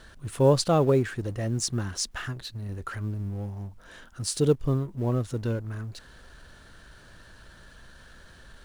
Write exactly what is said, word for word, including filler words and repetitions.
We forced our way through the dense mass packed near the Kremlin wall and stood upon one of the dirt mountains.